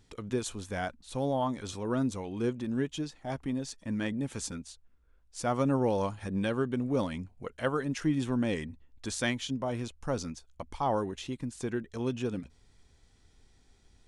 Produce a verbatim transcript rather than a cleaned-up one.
of this was that, so long as Lorenzo lived in riches, happiness, and magnificence, Savonarola had never been willing, whatever entreaties were made, to sanction by his presence a power which he considered illegitimate.